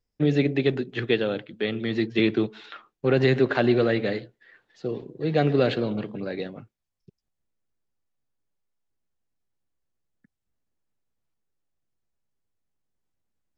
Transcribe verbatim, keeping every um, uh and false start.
মিউজিকের দিকে দু- ঝুঁকে যাও আর কি। ব্যান্ড মিউজিক যেহেতু, ওরা যেহেতু খালি গলায় গায়, তো ওই গানগুলো আসলে অন্যরকম লাগে আমার।